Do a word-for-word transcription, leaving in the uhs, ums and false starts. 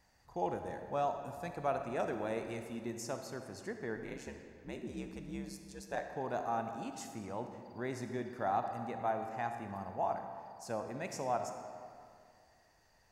quota there. Well, think about it the other way. If you did subsurface drip irrigation, maybe you could use just that quota on each field, raise a good crop, and get by with half the amount of water. So it makes a lot of